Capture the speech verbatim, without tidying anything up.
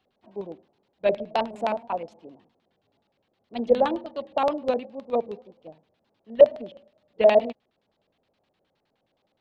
buruk bagi bangsa Palestina. Menjelang tutup tahun dua ribu dua puluh tiga, lebih dari